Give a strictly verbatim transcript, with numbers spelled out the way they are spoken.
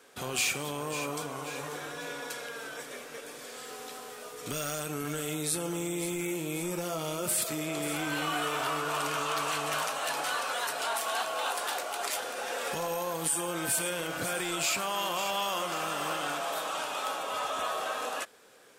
پاشا بر نیزمی رفتی با زلف پریشانم